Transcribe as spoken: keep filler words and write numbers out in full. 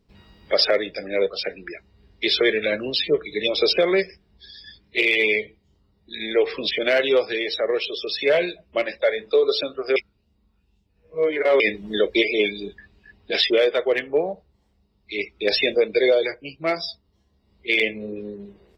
pasar y terminar de pasar el invierno. Eso era el anuncio que queríamos hacerle. Eh, los funcionarios de desarrollo social van a estar en todos los centros de en lo que es el, la ciudad de Tacuarembó, este, haciendo entrega de las mismas en